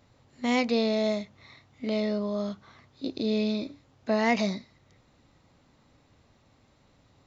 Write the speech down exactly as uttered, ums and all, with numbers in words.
Meadowlark in Britain.